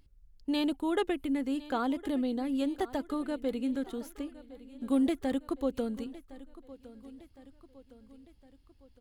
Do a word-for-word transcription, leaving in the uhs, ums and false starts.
నేను కూడబెట్టినది కాలక్రమేణా ఎంత తక్కువగా పెరిగిందో చూస్తే గుండె తరుక్కుపోతోంది.